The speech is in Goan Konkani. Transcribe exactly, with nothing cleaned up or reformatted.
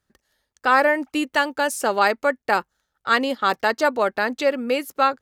कारण ती तांकां सवाय पडटा आनी हाताच्या बोटांचेर मेजपाक